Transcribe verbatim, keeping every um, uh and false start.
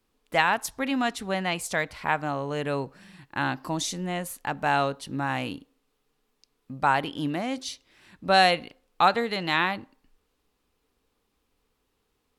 that's pretty much when I start having a little uh, consciousness about my body image. But other than that,